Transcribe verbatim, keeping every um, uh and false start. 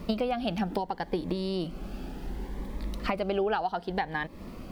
นี่ก็ยังเห็นทำตัวปกติดีใครจะไปรู้หรอว่าเขาคิดแบบนั้น